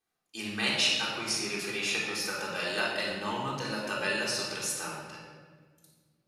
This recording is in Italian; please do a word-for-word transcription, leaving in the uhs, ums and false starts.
Il match a cui si riferisce questa tabella è il nono della tabella soprastante.